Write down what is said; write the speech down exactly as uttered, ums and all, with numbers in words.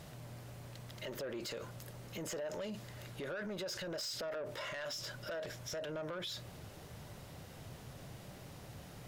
and thirty-two. Incidentally, you heard me just kind of stutter past that set of numbers?